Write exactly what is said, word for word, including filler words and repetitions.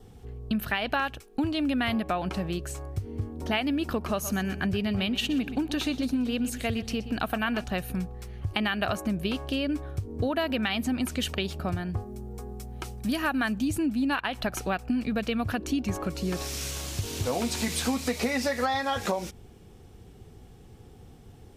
Im Freibad und im Gemeindebau unterwegs. Kleine Mikrokosmen, an denen Menschen mit unterschiedlichen Lebensrealitäten aufeinandertreffen, einander aus dem Weg gehen oder gemeinsam ins Gespräch kommen. Wir haben an diesen Wiener Alltagsorten über Demokratie diskutiert. Bei uns gibt's gute Käsekleiner, kommt.